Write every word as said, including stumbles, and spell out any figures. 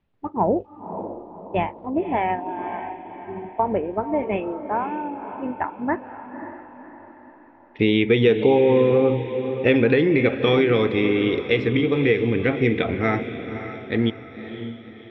Mất ngủ. Dạ, không biết là, ừm, con bị vấn đề này có nghiêm trọng không bác? Thì bây giờ cô em đã đến đi gặp tôi rồi thì em sẽ biết vấn đề của mình rất nghiêm trọng ha. Em